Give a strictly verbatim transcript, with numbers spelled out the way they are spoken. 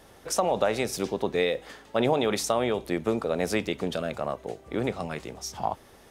お客様を大事にすることで、まあ、日本により資産運用という文化が根付いていくんじゃないかなというふうに考えています。はあ